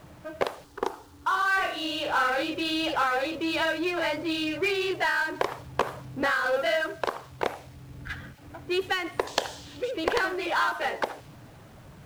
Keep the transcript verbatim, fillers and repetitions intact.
R E R E B R E B O U N D, rebound. Malibu. Defense. Become the offense.